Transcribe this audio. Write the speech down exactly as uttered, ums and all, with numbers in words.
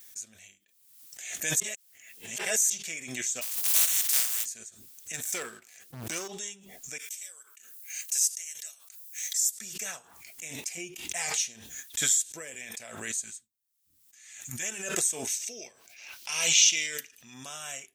and hate. Then educating yourself on anti-racism. And third, building the character to stand up, speak out, and take action to spread anti-racism. Then in episode four, I shared my